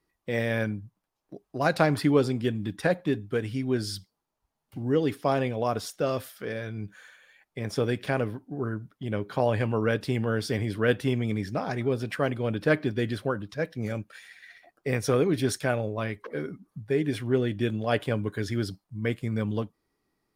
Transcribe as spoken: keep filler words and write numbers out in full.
And a lot of times he wasn't getting detected, but he was really finding a lot of stuff. And, and so they kind of were, you know, calling him a red teamer, saying he's red teaming, and he's not. He wasn't trying to go undetected. They just weren't detecting him. And so it was just kind of like, uh, they just really didn't like him because he was making them look